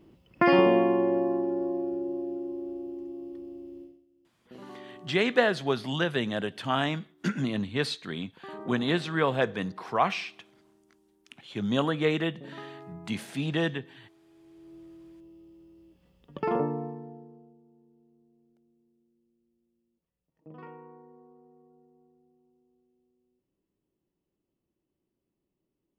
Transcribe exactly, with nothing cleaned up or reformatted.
Jabez was living at a time in history when Israel had been crushed, humiliated, defeated.